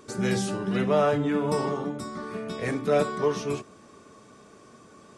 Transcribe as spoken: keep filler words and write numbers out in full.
de su rebaño, entrad por sus